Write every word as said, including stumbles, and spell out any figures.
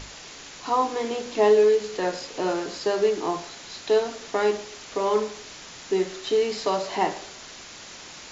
How many calories does a serving of stir fried prawn with chili sauce have?